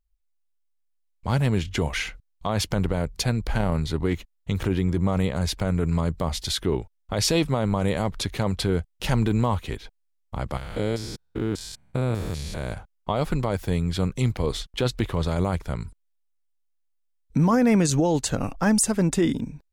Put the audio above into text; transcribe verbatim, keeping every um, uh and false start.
My name is Josh. I spend about ten pounds a week, including the money I spend on my bus to school. I save my money up to come to Camden Market. I buy I often buy things on impulse just because I like them. My name is Walter. I'm seventeen.